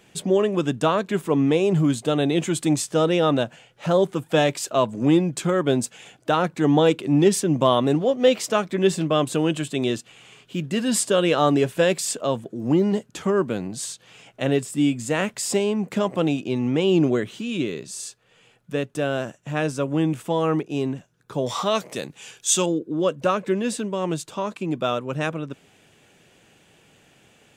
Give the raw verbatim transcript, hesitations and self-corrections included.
This morning with a doctor from Maine who's done an interesting study on the health effects of wind turbines, Doctor Mike Nissenbaum. And what makes Doctor Nissenbaum so interesting is he did a study on the effects of wind turbines, and it's the exact same company in Maine where he is that uh, has a wind farm in Cohocton. So what Doctor Nissenbaum is talking about, what happened to the